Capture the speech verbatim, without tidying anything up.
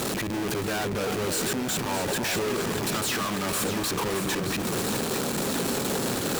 could be with her dad, but was too small, too short, not strong enough, at least according to the people.